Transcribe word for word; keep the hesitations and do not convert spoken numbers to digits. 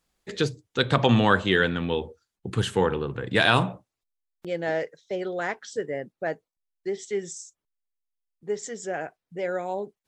Just a couple more here, and then we'll we'll push forward a little bit. Yeah, Elle? In a fatal accident, but this is this is a they're all